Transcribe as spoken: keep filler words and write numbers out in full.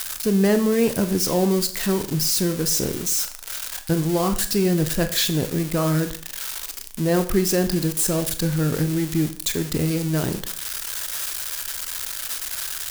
the memory of his almost countless services and lofty and affectionate regard now presented itself to her and rebuked her day and night.